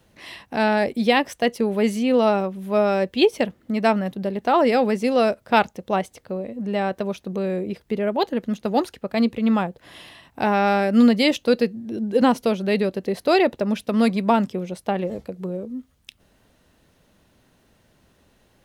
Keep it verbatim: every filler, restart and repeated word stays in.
Я, кстати, увозила в Питер, недавно я туда летала, я увозила карты пластиковые для того, чтобы их переработали, потому что в Омске пока не принимают. Ну, надеюсь, что это до нас тоже дойдет эта история, потому что многие банки уже стали как бы